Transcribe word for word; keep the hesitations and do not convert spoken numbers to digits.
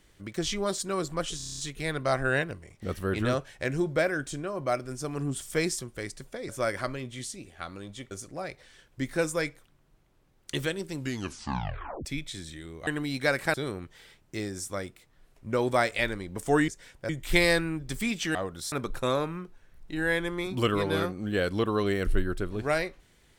because she wants to know as much as she can about her enemy. That's very you true. Know? And who better to know about it than someone who's faced him face to face? Like, how many did you see? How many did you, is it like? Because, like, if anything, being a fool teaches you, enemy you got to kind of assume is, like, know thy enemy. Before you, that you can defeat your, I would just become your enemy. Literally, you know? Yeah, literally and figuratively. Right?